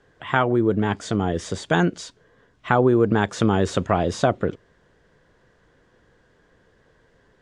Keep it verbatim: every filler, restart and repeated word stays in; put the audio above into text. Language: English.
how we would maximize suspense, how we would maximize surprise separately.